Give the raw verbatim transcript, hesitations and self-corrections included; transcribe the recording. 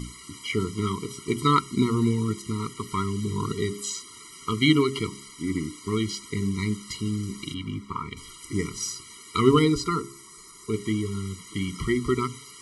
Sure. No, it's it's not Nevermore. It's not the final more. It's A View to a Kill, mm-hmm. released in nineteen eighty-five. Yes. Are we ready to start with the uh, the pre-production?